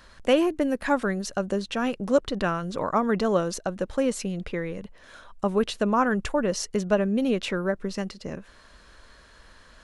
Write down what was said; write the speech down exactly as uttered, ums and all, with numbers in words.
They had been the coverings of those giant glyptodons or armadillos of the Pliocene period, of which the modern tortoise is but a miniature representative.